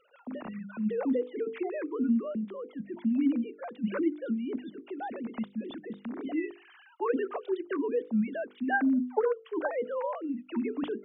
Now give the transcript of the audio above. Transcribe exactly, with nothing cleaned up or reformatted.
네, 맘대로 매체로 피해를 보는 건 어차피 국민이니까 좀 혐의점 위주롭게 마련해 주시면 좋겠습니다. 월드컵 소식도 보겠습니다. 지난 포르투갈전 경기 보셨죠?